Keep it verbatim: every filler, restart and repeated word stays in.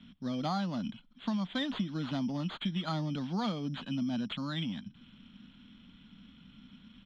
Rhode Island, from a fancied resemblance to the island of Rhodes in the Mediterranean.